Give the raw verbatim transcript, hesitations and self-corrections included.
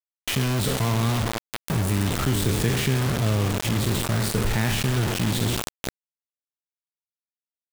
are the crucifixion of Jesus Christ, the passion of Jesus Christ,